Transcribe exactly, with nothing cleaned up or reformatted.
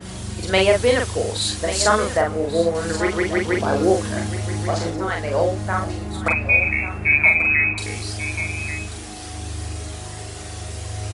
It may have been, of course, that some of them were worn by water, but in time they all found use.